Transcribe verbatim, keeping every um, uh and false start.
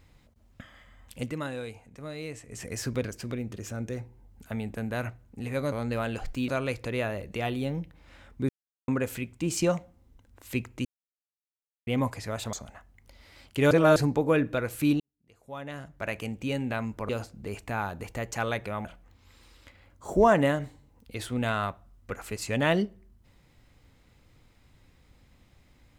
El tema de hoy. El tema de hoy es súper es, súper interesante, a mi entender. Les voy a contar dónde van los tiros. Voy a contar la historia de, de alguien. Voy a usar un nombre ficticio. Ficticio. Queremos que se vaya a zona. Quiero hacerles un poco el perfil de Juana para que entiendan por Dios de esta, de esta charla que vamos a ver. Juana es una profesional